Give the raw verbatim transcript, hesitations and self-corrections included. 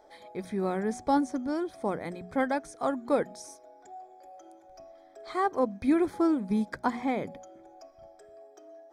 if you are responsible for any products or goods. Have a beautiful week ahead.